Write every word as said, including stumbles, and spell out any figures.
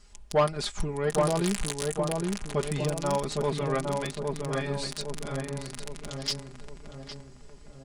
One is full regularly, full regularly. What we hear now is also randomized.